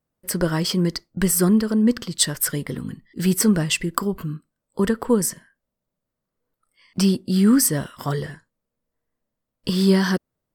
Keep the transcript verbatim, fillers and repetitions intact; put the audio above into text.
zu bereichern mit besonderen Mitgliedschaftsregelungen, wie zum Beispiel Gruppen oder Kurse. Die User-Rolle. Hier hat